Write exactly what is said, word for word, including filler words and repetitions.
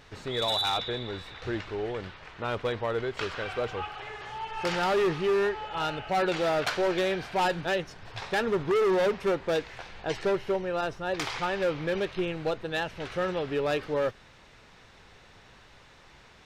Seeing it all happen was pretty cool, and now I'm playing part of it, so it's kind of special. So now you're here on the part of the four games, five nights, kind of a brutal road trip, but as Coach told me last night, it's kind of mimicking what the national tournament will be like, where